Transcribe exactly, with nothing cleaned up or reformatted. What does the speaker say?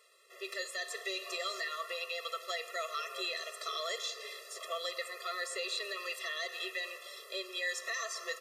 because that's a big deal now, being able to play pro hockey out of college. It's a totally different conversation than we've had even in years past with